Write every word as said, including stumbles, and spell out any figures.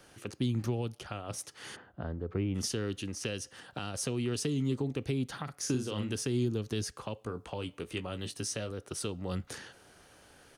if it's being broadcast. And the brain surgeon says, uh, so you're saying you're going to pay taxes on the sale of this copper pipe if you manage to sell it to someone?